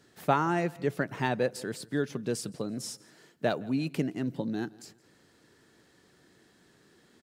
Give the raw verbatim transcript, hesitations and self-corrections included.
Five different habits or spiritual disciplines that we can implement